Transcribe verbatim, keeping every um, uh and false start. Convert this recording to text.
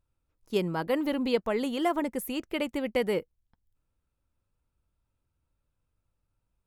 என் மகன் விரும்பிய பள்ளியில் அவனுக்கு சீட் கிடைத்துவிட்டது